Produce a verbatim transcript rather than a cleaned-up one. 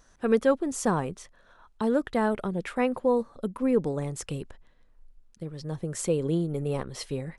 From its open sides, I looked out on a tranquil, agreeable landscape. There was nothing saline in the atmosphere.